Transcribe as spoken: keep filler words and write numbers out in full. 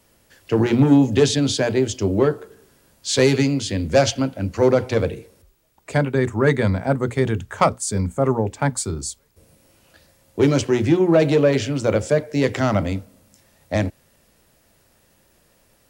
to remove disincentives to work, savings, investment, and productivity. Candidate Reagan advocated cuts in federal taxes. We must review regulations that affect the economy and